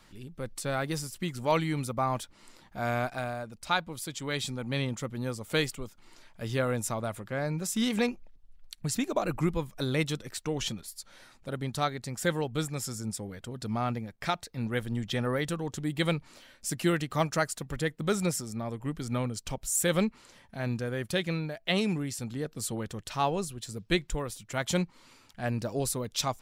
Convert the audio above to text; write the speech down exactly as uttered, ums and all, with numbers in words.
But uh, I guess it speaks volumes about uh, uh, the type of situation that many entrepreneurs are faced with uh, here in South Africa. And this evening, we speak about a group of alleged extortionists that have been targeting several businesses in Soweto, demanding a cut in revenue generated or to be given security contracts to protect the businesses. Now, the group is known as Top Seven, and uh, they've taken aim recently at the Soweto Towers, which is a big tourist attraction, and also at Chuff